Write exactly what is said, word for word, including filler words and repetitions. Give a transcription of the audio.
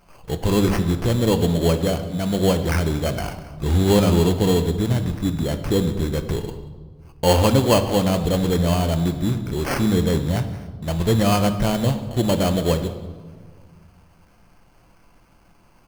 ukorwo gĩcunjĩ kĩa mĩrongo mũgwanja na mũgwanja harĩ igana. Rũhuho naruo rũkorwo rũgĩthiĩ na thibindi ya kilomita ithatũ. Oho nĩ gũgakorwo na mbura mũthenya wa aramithi rũcinĩ thaa inya na mũthenya wa gatano kuma thaa mũgwanja